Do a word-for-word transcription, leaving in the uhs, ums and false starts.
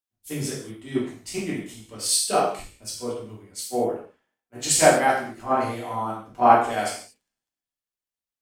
things that we do continue to keep us stuck as opposed to moving us forward. I just had Matthew McConaughey on the podcast